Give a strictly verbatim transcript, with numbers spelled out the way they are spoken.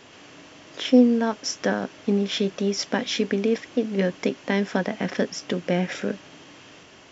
Chin lauds the initiatives but she believes it will take time for the efforts to bear fruit